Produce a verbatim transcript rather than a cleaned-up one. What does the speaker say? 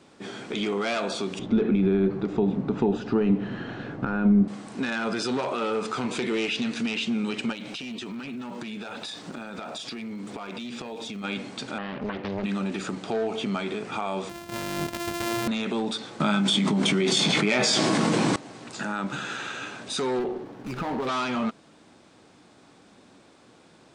a U R L, so just literally the, the full the full string. Um, now there's a lot of configuration information which might change. It might not be that uh, that string by default. You might uh, might be running on a different port. You might have enabled, um, so you go into H T T P S. Um, so you can't rely on